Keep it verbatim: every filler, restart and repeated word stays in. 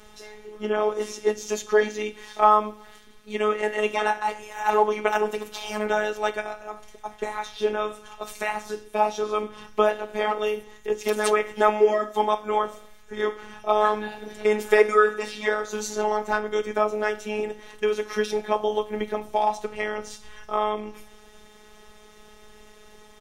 You know, it's it's just crazy. Um, you know, and, and again, I I don't believe it. I don't think of Canada as like a, a, a bastion of, of facet fascism, but apparently it's getting that way. Now more from up north for you. Um, in February of this year, so this is a long time ago, two thousand nineteen, there was a Christian couple looking to become foster parents. Um,